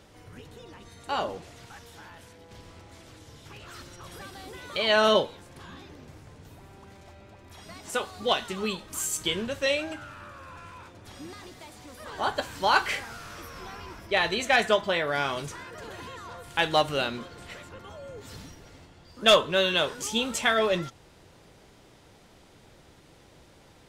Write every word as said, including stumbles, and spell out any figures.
Oh. Ew. So, what? Did we skin the thing? What the fuck? Yeah, these guys don't play around. I love them. No, no, no, no. Team Taro and...